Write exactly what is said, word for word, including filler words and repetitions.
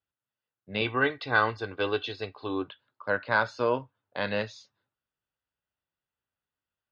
Neighbouring towns and villages include Clarecastle, Ennis,